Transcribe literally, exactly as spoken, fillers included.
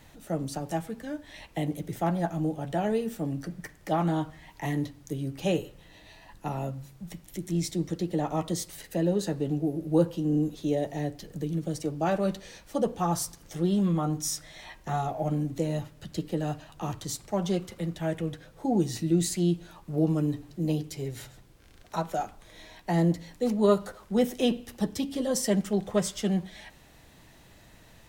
from South Africa, and Epifania Amu-Adari from G- Ghana and the U K. Uh, th- these two particular artist fellows have been w- working here at the University of Bayreuth for the past three months uh, on their particular artist project entitled Who is Lucy, Woman, Native, Other? And they work with a particular central question